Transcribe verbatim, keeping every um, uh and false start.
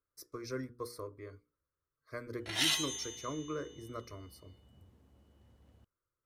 "Spojrzeli po sobie. Henryk gwizdnął przeciągle i znacząco."